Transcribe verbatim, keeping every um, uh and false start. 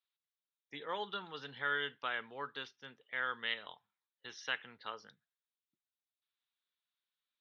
The earldom was inherited by a more distant heir male, his second cousin.